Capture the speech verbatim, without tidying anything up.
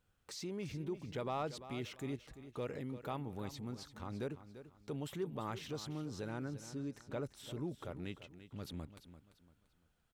قسیمہِ ہندُک جواز پیش کٔرِتھ کٔر أمۍ کم وٲنٛسہِ منٛز خانٛدر تہٕ مُسلم معاشرس منٛز زنانَن سۭتۍ غلط سلوک کرنٕچ مذمت۔